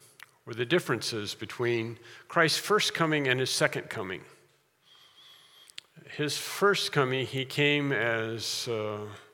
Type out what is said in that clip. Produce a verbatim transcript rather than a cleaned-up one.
or the differences between Christ's first coming and his second coming. His first coming, he came as uh,